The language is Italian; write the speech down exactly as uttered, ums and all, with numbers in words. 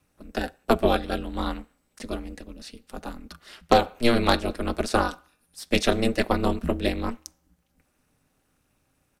con te, proprio a livello umano, sicuramente quello sì, fa tanto. Poi io immagino che una persona, specialmente quando ha un problema,